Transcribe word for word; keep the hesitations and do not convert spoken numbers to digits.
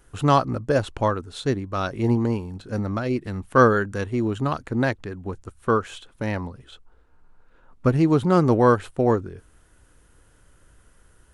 was not in the best part of the city by any means, and the mate inferred that he was not connected with the first families. But he was none the worse for this.